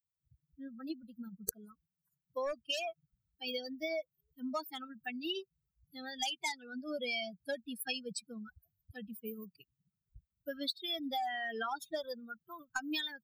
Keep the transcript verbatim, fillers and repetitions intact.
பண்ணி boutique map கொடுத்துடலாம். Okay, இதை வந்து எம்பாஸ் எனபிள் பண்ணி லைட் ஆங்கிள் வந்து ஒரு தேர்ட்டி ஃபைவ் வச்சுக்கோங்க. Thirty five okay. இப்போ ஃபஸ்ட்டு இந்த லாஸ்டில் இருக்கிறது மட்டும் கம்மியாலாம்